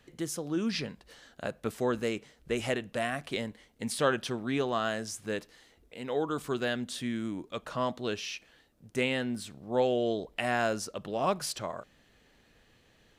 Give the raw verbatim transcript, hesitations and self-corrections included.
disillusioned uh, before they, they headed back and, and started to realize that in order for them to accomplish Dan's role as a blog star,